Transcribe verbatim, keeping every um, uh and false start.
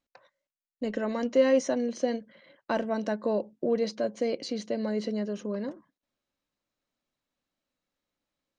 Nekromantea izan zen Arbantako ureztatze sistema diseinatu zuena?